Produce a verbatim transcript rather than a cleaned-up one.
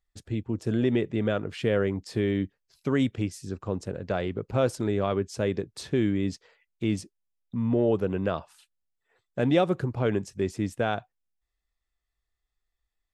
people to limit the amount of sharing to three pieces of content a day. But personally, I would say that two is, is more than enough. And the other component to this is that